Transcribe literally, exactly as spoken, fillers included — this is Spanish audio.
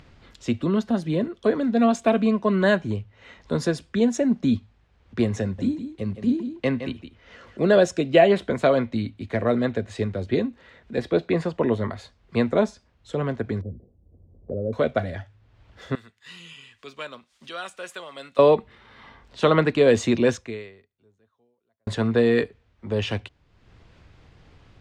Si tú no estás bien, obviamente no vas a estar bien con nadie. Entonces, piensa en ti. Piensa en ti, en ti, en ti. Una vez que ya hayas pensado en ti y que realmente te sientas bien, después piensas por los demás. Mientras, solamente piensa en ti. Te lo dejo de tarea. Pues bueno, yo hasta este momento solamente quiero decirles que les dejo la canción de, de Shakira.